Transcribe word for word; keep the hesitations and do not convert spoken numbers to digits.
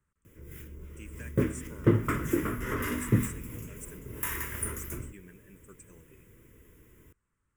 Defective sperm is the single most important cause of human infertility.